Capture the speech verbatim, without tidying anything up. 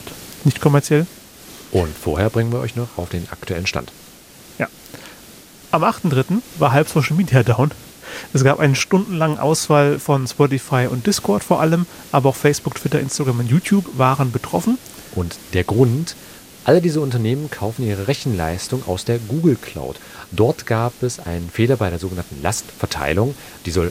nicht kommerziell. Und vorher bringen wir euch noch auf den aktuellen Stand. Ja. Am achten dritten war halb Social Media down. Es gab einen stundenlangen Ausfall von Spotify und Discord vor allem, aber auch Facebook, Twitter, Instagram und YouTube waren betroffen. Und der Grund: Alle diese Unternehmen kaufen ihre Rechenleistung aus der Google Cloud. Dort gab es einen Fehler bei der sogenannten Lastverteilung. Die soll